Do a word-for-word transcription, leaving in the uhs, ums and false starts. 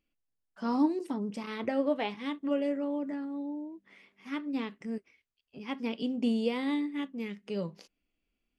Không, phòng trà đâu có phải hát bolero đâu. Hát nhạc hát nhạc indie á, hát nhạc kiểu